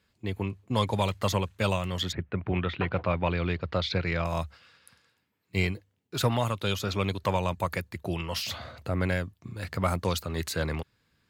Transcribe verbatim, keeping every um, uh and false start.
niin kuin noin kovalle tasolle pelaa, on se sitten Bundesliga tai Valioliiga tai Serie A, niin se on mahdoton, jos ei sillä ole niin kuin tavallaan paketti kunnossa. Tämä menee ehkä vähän toistan itseäni, mutta